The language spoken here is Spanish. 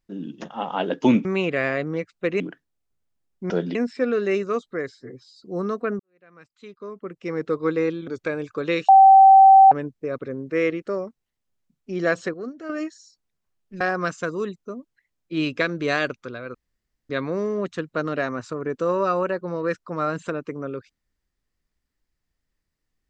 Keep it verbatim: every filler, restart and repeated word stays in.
a- al punto. Mira, en mi experiencia, mi Todo el libro. experiencia lo leí dos veces. Uno cuando era más chico, porque me tocó leer cuando estaba en el colegio, realmente aprender y todo. Y la segunda vez, ya más adulto, y cambia harto, la verdad. Cambia mucho el panorama, sobre todo ahora como ves cómo avanza la tecnología.